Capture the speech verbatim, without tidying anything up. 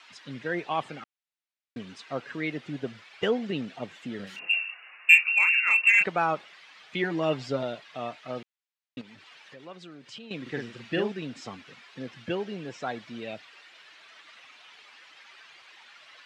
and very often are created through the building of fear. Talk about fear loves a, a, a routine. It loves a routine because it's building something, and it's building this idea